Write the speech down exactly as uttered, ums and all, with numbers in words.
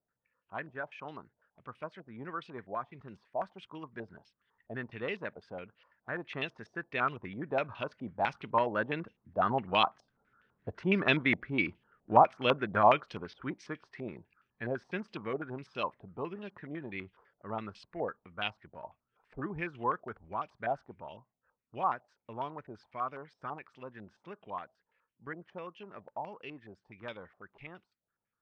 I'm Jeff Schulman, a professor at the University of Washington's Foster School of Business, and in today's episode, I had a chance to sit down with the U W Husky basketball legend, Donald Watts. A team M V P, Watts led the Dogs to the Sweet sixteen and has since devoted himself to building a community around the sport of basketball. Through his work with Watts Basketball, Watts, along with his father, Sonics legend Slick Watts, bring children of all ages together for camps,